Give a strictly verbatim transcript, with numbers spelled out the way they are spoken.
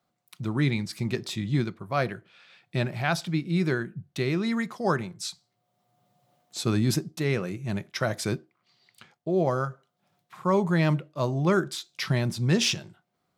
the readings can get to you, the provider. And it has to be either daily recordings, so they use it daily and it tracks it, or programmed alerts transmission.